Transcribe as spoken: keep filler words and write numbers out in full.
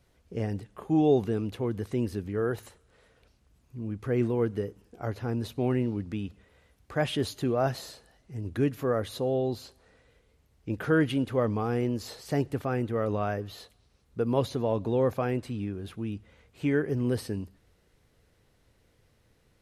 and cool them toward the things of the earth. And we pray, Lord, that our time this morning would be precious to us and good for our souls, encouraging to our minds, sanctifying to our lives, but most of all, glorifying to you as we hear and listen